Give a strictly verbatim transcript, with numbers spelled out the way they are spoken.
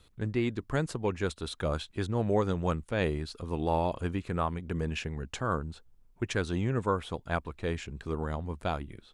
Indeed, the principle just discussed is no more than one phase of the law of economic diminishing returns, which has a universal application to the realm of values.